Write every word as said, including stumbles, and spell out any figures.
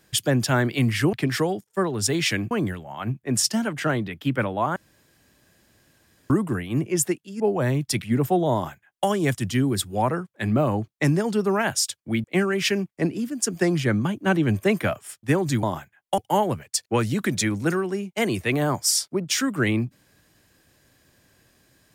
Spend time enjoying control fertilization in your lawn instead of trying to keep it alive. TruGreen is the easy way to beautiful lawn. All you have to do is water and mow, and they'll do the rest. Weed, aeration, and even some things you might not even think of. They'll do on all of it, while you can do literally anything else. With TruGreen,